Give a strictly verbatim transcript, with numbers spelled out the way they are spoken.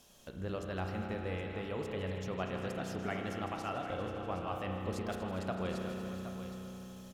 de los de la gente de, de Yoast, que ya han hecho varias de estas. Su plugin es una pasada, pero cuando hacen cositas como esta, pues